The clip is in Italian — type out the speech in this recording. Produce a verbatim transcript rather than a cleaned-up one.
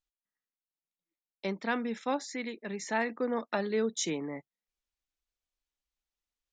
Entrambi i fossili risalgono all'Eocene.